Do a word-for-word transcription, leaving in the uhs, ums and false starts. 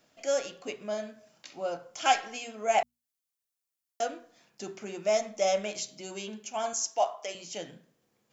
equipment were tightly wrapped to prevent damage during transportation.